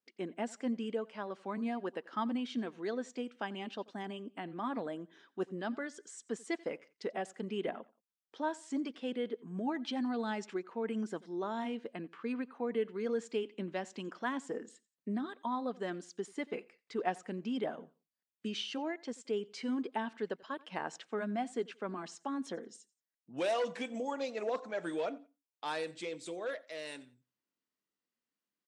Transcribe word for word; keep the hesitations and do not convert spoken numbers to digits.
in Escondido, California, with a combination of real estate financial planning and modeling with numbers specific to Escondido, plus syndicated more generalized recordings of live and pre-recorded real estate investing classes, not all of them specific to Escondido. Be sure to stay tuned after the podcast for a message from our sponsors. Well, good morning and welcome, everyone. I am James Orr, and